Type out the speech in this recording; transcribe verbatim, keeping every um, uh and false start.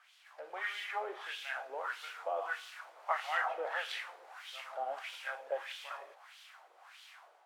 And we rejoice in that, Lord. But Father, our hearts are heavy sometimes, and that takes place.